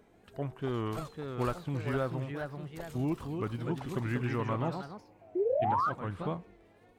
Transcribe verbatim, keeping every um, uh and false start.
Je pense que pour l'action que j'ai eue avant ou autre, bah dites-vous que comme j'ai eu les jeux en avance, et merci encore une fois,